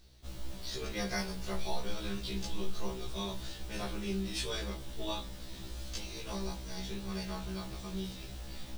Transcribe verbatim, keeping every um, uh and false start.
คือมันมีอาการกระเพาะด้วยก็เลยต้องกินพวกลดกรดแล้วก็เมลาโทนินที่ช่วยแบบพวกให้นอนหลับง่ายขึ้นเพราะในนอนไม่หลับแล้วก็มี